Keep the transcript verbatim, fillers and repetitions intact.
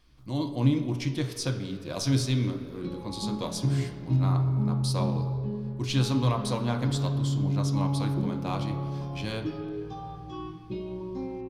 No, on jim určitě chce být. Já si myslím, dokonce jsem to asi už možná napsal, určitě jsem to napsal v nějakém statusu, možná jsem to napsal i v komentáři, že